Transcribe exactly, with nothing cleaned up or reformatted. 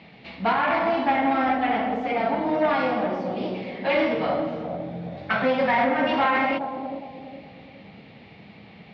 வாடகை வருமான கணக்கு செலவு மூவாயிரம் சொல்லி எழுதுவோம். அப்ப இது வருமதி வாடகை